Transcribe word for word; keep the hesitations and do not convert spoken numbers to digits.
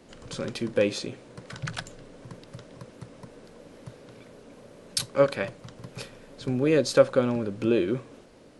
Something too bassy. Okay. Some weird stuff going on with the blue.